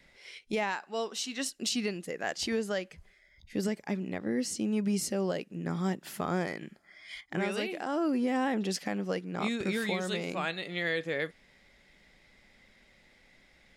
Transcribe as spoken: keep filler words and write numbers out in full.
Yeah, well, she just, she didn't say that. She was like, she was like, I've never seen you be so, like, not fun. And really? I was like, oh, yeah, I'm just kind of, like, not you, performing. You're usually fun in your therapy.